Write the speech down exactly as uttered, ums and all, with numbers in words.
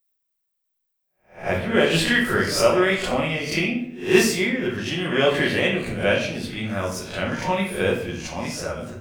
Have you registered for Accelerate twenty eighteen? This year, the Virginia Realtors Annual Convention is being held September twenty-fifth through the twenty-seventh